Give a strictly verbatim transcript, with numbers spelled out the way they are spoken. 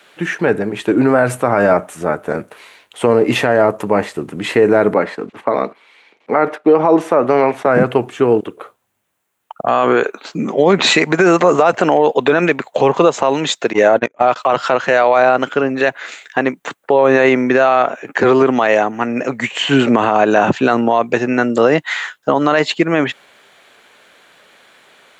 Düşmedim. İşte üniversite hayatı zaten. Sonra iş hayatı başladı. Bir şeyler başladı falan. Artık böyle halı sahadan halı sahaya topçu olduk. Abi o şey bir de zaten o, o dönemde bir korku da salmıştır ya. Hani arka arkaya o ayağını kırınca hani futbol oynayayım bir daha kırılır mı ayağım? Hani güçsüz mü hala filan muhabbetinden dolayı. Ben onlara hiç girmemiş.